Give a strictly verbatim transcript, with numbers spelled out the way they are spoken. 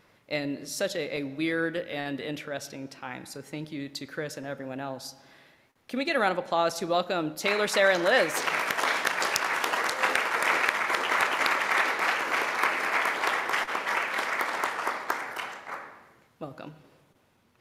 And such a, a weird and interesting time. So thank you to Chris and everyone else. Can we get a round of applause to welcome Taylor, Sarah, and Liz? Welcome.